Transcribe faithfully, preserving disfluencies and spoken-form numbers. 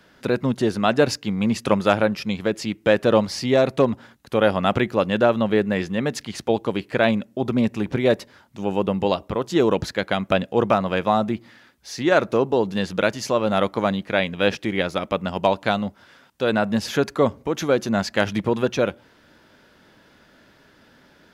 Stretnutie s maďarským ministrom zahraničných vecí Péterom Szijjártom, ktorého napríklad nedávno v jednej z nemeckých spolkových krajín odmietli prijať, dôvodom bola protieurópska kampaň Orbánovej vlády. Szijjárto bol dnes v Bratislave na rokovaní krajín vé štyri a Západného Balkánu. To je na dnes všetko. Počúvajte nás každý podvečer.